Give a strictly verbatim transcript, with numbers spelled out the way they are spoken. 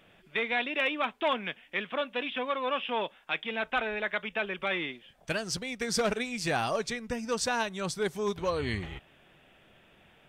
de Galera y Bastón, el fronterizo Gorgoroso, aquí en la tarde de la capital del país. Transmite Zorrilla, ochenta y dos años de fútbol.